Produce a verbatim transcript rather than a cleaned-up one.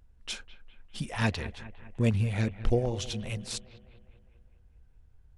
he added when he had paused an instant.